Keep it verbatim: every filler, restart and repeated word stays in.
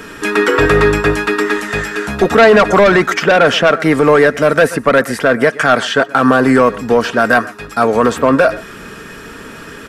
Ukraina qurolli kuchlari sharqiy viloyatlarda separatistlarga qarshi amaliyot boshladi. Afg'onistonda